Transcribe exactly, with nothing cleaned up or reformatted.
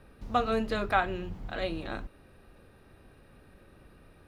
บังเอิญเจอกันอะไรอย่างเงี้ย